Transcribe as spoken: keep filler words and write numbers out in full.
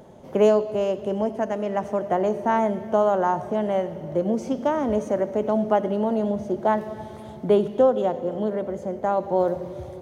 Creo que, que muestra también la fortaleza en todas las acciones de música, en ese respeto a un patrimonio musical de historia que es muy representado por